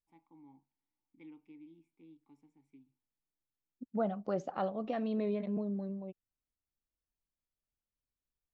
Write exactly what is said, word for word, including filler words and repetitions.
O sea, como de lo que viste y cosas así. Bueno, pues algo que a mí me viene muy, muy, muy